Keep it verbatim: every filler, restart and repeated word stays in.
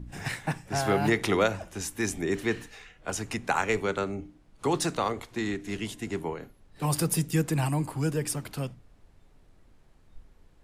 Das war mir klar, dass das nicht wird. Also Gitarre war dann Gott sei Dank die, die richtige Wahl. Du hast ja zitiert den Hanon Kur, der gesagt hat,